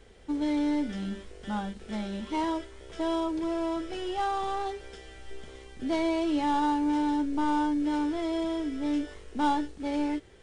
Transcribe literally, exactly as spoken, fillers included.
Living must they help the world beyond. They are among the living, must their